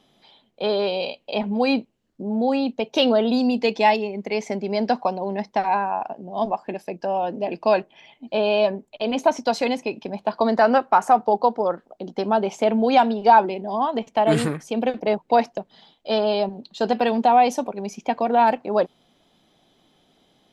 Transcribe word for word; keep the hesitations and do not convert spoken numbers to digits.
eh, es muy, muy pequeño el límite que hay entre sentimientos cuando uno está, ¿no?, bajo el efecto de alcohol. Eh, en estas situaciones que, que me estás comentando pasa un poco por el tema de ser muy amigable, ¿no?, de estar ahí Ujú. siempre predispuesto. Eh, yo te preguntaba eso porque me hiciste acordar que, bueno,